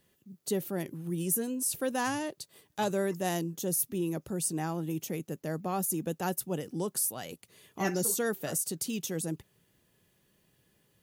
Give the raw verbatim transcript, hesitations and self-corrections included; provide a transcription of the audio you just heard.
different reasons for that other than just being a personality trait that they're bossy, but that's what it looks like on Absolutely. The surface to teachers and